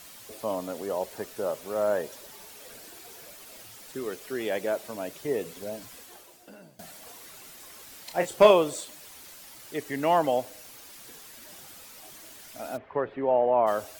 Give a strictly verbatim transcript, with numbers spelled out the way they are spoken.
phone that we all picked up, right. Two or three I got for my kids, right? I suppose if you're normal, of course you all are,